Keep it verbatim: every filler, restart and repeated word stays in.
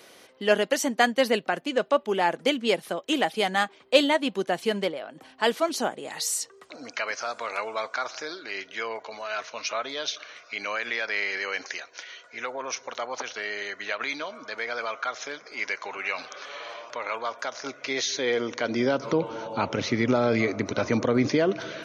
Los representantes del Partido Popular del Bierzo y Laciana en la Diputación de León. Alfonso Arias. Encabezada por Raúl Valcárcel, eh, yo como Alfonso Arias y Noelia de, de Oencia. Y luego los portavoces de Villablino, de Vega de Valcárcel y de Corullón. Por Raúl Valcárcel, que es el candidato a presidir la Diputación Provincial.